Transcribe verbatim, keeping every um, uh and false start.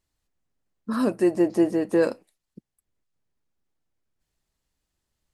哦，对对对对对，